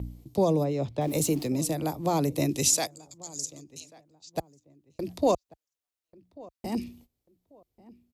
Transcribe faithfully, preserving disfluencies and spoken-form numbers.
puoluejohtajan esiintymisellä vaalitentissä puolueen.